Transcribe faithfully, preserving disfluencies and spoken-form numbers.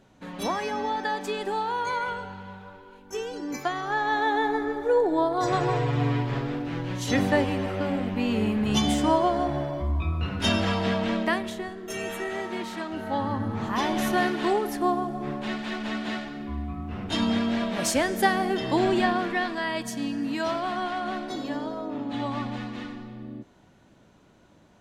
我有我的寄托，平凡如我，是非何必明说，单身女子的生活还算不错。我现在不要让爱情拥有我。